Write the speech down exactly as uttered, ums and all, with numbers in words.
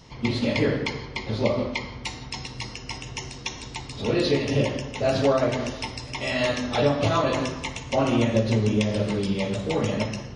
You just can't hear it. Because look, look. So it is getting hit. That's where I, and I don't count it on E N until the end of the E N, the four E N.